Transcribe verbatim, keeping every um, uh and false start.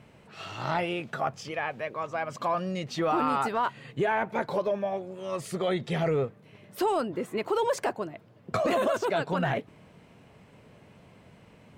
はい、こちらでございます。こんにちは。こんにちは。いや、やっぱり子供すごい来はる。そうですね、子供しか来ない。子供しか来ない。